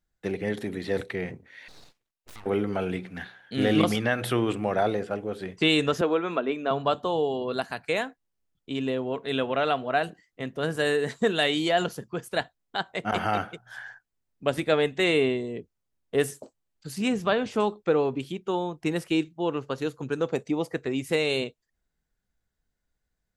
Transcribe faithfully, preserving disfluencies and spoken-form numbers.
inteligencia artificial que se vuelve maligna. Le Mm, No, s- eliminan sus morales, algo así. sí, no se vuelve maligna. Un vato la hackea y le, bor- y le borra la moral. Entonces eh, la I A lo secuestra. Ajá. Básicamente es, pues sí, es BioShock, pero viejito, tienes que ir por los pasillos cumpliendo objetivos que te dice